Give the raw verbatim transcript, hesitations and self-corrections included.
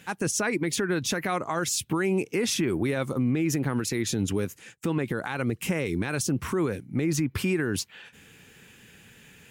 at the site, make sure to check out our spring issue. We have amazing conversations with filmmaker Adam McKay, Madison Pruitt, Maisie Peters,